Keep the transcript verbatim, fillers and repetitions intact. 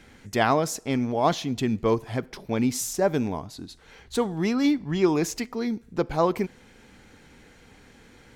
Dallas and Washington both have twenty-seven losses. So really, realistically, the Pelicans